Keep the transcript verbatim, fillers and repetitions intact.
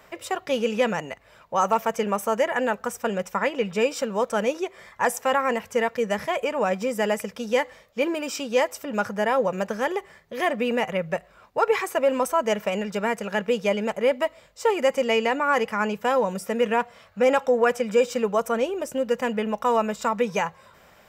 بشرقي اليمن. وأضافت المصادر أن القصف المدفعي للجيش الوطني أسفر عن احتراق ذخائر وأجهزة لاسلكية للميليشيات في المخدرة ومدغل غربي مأرب. وبحسب المصادر فإن الجبهات الغربية لمأرب شهدت الليلة معارك عنيفة ومستمرة بين قوات الجيش الوطني مسنودة بالمقاومة الشعبية